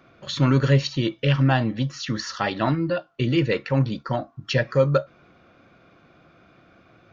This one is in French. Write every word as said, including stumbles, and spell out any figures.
sont le greffier Herman Witsius Ryland et l'évêque anglican Jacob